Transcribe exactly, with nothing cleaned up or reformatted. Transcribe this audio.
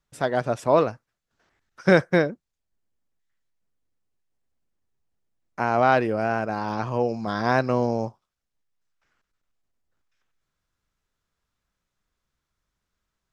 esa casa sola. A varios, carajo, humano.